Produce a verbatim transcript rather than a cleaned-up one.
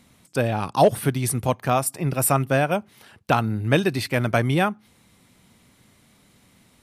der auch für diesen Podcast interessant wäre, dann melde dich gerne bei mir.